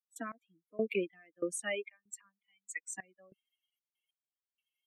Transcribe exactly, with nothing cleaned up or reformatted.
沙田科技大道西間餐廳食西多士